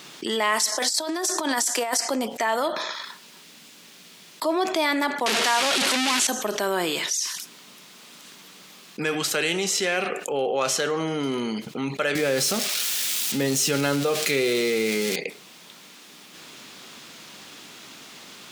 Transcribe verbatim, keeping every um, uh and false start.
las personas con las que has conectado, ¿cómo te han aportado y cómo has aportado a ellas? Me gustaría iniciar o, o hacer un, un previo a eso, mencionando que